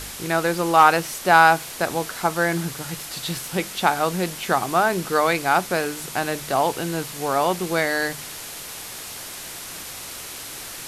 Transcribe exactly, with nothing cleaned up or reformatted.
You know, there's a lot of stuff that we'll cover in regards to just like childhood trauma and growing up as an adult in this world where